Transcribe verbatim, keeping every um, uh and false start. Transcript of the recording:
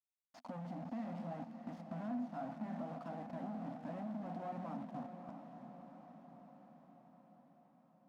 Skont il-Verified, l-isparar sar f'erba' lokalitajiet differenti madwar Malta.